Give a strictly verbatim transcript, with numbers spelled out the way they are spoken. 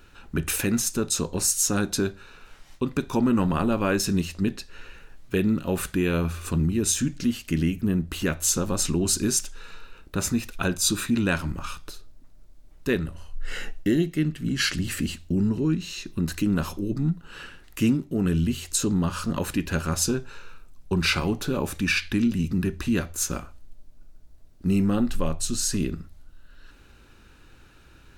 mit Fenster zur Ostseite und bekomme normalerweise nicht mit, wenn auf der von mir südlich gelegenen Piazza was los ist, das nicht allzu viel Lärm macht. Dennoch, irgendwie schlief ich unruhig und ging nach oben, ging ohne Licht zu machen auf die Terrasse und schaute auf die stillliegende Piazza. Niemand war zu sehen.